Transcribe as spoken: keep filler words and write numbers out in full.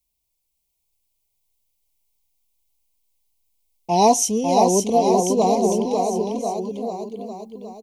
Ah, sim, é a outra, outro lado, outro lado, outro lado, outro lado, outro lado.